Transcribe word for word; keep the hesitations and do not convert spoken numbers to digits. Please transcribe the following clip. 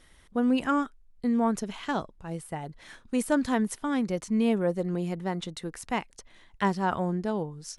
When we are in want of help, I said, we sometimes find it nearer than we had ventured to expect, at our own doors.